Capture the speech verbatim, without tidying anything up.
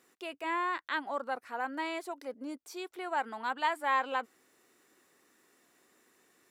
केकआ आं अर्डार खालामनाय चकलेटनि थि फ्लेवार नङाब्ला जारला!